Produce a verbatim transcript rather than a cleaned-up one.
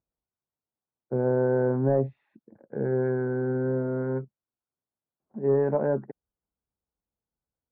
آه ماشي. آه ايه رأيك؟